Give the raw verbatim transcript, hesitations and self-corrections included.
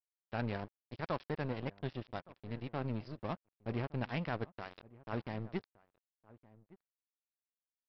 Dann ja. Ich hatte auch später eine elektrische Schreibmaschine, die war nämlich super, weil die hatte eine Eingabezeit. Da habe ich einen Witz